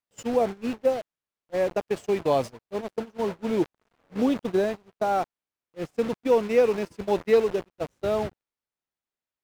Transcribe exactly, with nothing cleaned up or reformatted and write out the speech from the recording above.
sua amiga é, da pessoa idosa. Então nós temos um orgulho muito grande de estar é, sendo pioneiro nesse modelo de habitação,